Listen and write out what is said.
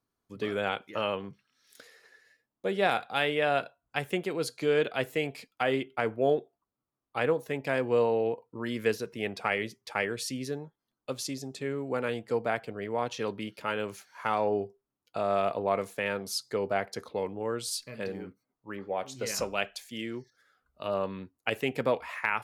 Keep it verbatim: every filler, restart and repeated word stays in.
do that. Yeah. Um, but yeah, I uh, I think it was good. I think I I won't. I don't think I will revisit the entire entire season of season two when I go back and rewatch. It'll be kind of how uh, a lot of fans go back to Clone Wars and, and rewatch the yeah. select few. Um, I think about half